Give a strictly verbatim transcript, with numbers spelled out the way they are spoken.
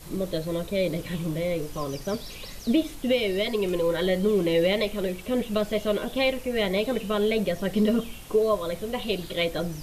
måtte jeg sånn, ok, det, kan, det er jeg faen, liksom. Hvis du er uenig med noen, eller noen er uenig, kan du, kan du ikke bare si sånn, ok, dere er uenige, kan du ikke bare legge saken til å gå over, liksom. Det er helt greit at